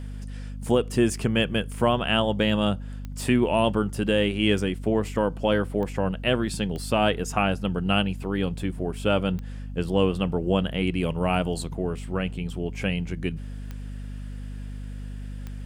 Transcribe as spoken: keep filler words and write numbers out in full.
flipped his commitment from Alabama to Auburn today. He is a four-star player, four-star on every single site, as high as number ninety-three on two forty-seven, as low as number one eighty on Rivals. Of course, rankings will change a good